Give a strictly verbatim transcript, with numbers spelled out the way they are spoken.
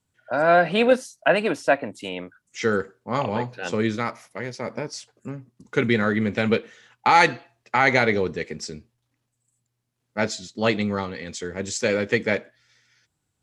Uh, he was, I think he was second team. Sure. Wow. Well, so he's not, I guess not, that's, could be an argument then, but I, I got to go with Dickinson. That's just lightning round answer. I just said, I think that